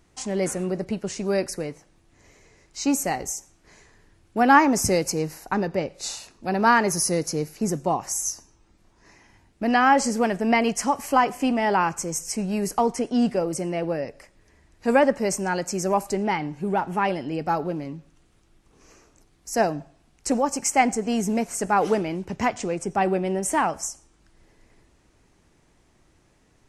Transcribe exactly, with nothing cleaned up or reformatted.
professionalism with the people she works with. She says, "When I am assertive, I'm a bitch. When a man is assertive, he's a boss." Minaj is one of the many top-flight female artists who use alter egos in their work. Her other personalities are often men who rap violently about women. So, to what extent are these myths about women perpetuated by women themselves?